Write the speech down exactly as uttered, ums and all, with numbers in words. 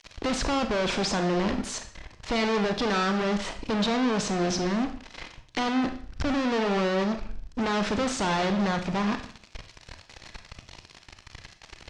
They squabbled for some minutes, Fanny looking on with ingenuous amusement, and putting in a word, now for this side, now for that.